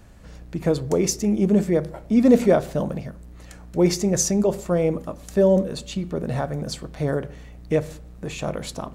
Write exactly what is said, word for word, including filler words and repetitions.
because wasting, even if you have, even if you have film in here, wasting a single frame of film is cheaper than having this repaired if the shutter stops